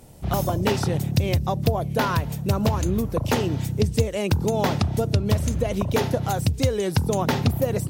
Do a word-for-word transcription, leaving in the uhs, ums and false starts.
Of a nation and apartheid. Now Martin Luther King is dead and gone, but the message that he gave to us still is on. He said it's